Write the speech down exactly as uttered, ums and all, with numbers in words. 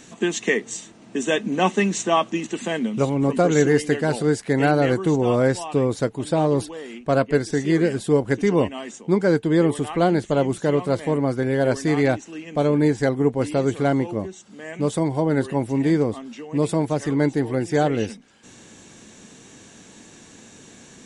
Lo notable de este caso es que nada detuvo a estos acusados para perseguir su objetivo. Nunca detuvieron sus planes para buscar otras formas de llegar a Siria para unirse al grupo Estado Islámico. No son jóvenes confundidos, no son fácilmente influenciables.